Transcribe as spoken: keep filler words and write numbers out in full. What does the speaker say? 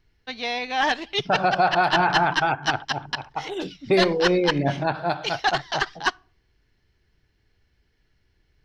llegar. Qué buena.